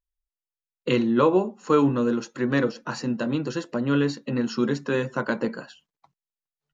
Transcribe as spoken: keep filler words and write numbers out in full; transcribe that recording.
El Lobo fue uno de los primeros asentamientos españoles en el sureste de Zacatecas.